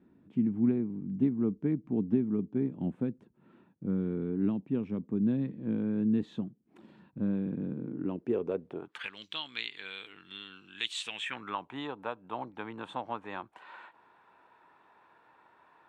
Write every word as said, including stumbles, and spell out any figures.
qu'il voulait développer pour développer en fait euh, l'empire japonais euh, naissant. Euh, l'empire date de très longtemps, mais euh, l'extension de l'empire date donc de mille neuf cent trente et un.